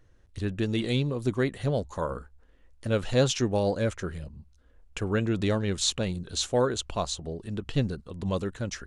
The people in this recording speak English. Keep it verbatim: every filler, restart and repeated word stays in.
It had been the aim of the great Hamilcar and of Hasdrubal after him to render the army of Spain as far as possible independent of the mother country.